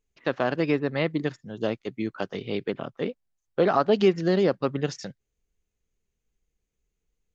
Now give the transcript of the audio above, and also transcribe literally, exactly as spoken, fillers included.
Bir seferde gezemeyebilirsin. Özellikle Büyükada'yı, Heybeliada'yı. Böyle ada gezileri yapabilirsin.